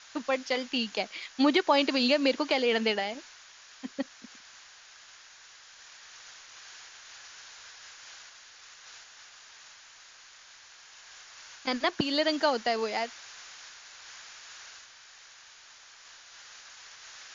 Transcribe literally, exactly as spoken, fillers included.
But चल ठीक है, मुझे पॉइंट मिल गया, मेरे को क्या लेना देना है। है ना, पीले रंग का होता है वो यार।